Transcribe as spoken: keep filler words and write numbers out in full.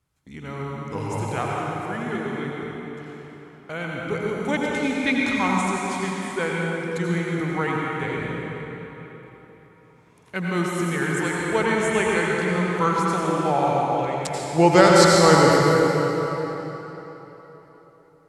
you know, lost adaptive freedom. Um, but what do you think constitutes them doing the right thing? In most scenarios, like, what is like a universal law? Like, well, that's kind of